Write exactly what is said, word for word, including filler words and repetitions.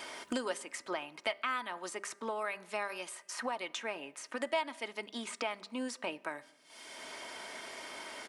Lewis explained that Anna was exploring various sweated trades for the benefit of an East End newspaper.